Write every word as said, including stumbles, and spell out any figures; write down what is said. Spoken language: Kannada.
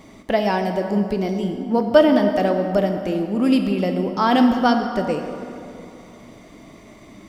ಪ್ರಯಾಣದ ಗುಂಪಿನಲ್ಲಿ ಒಬ್ಬರ ನಂತರ ಒಬ್ಬರಂತೆ ಉರುಳಿ ಬೀಳಲು ಆರಂಭವಾಗುತ್ತದೆ.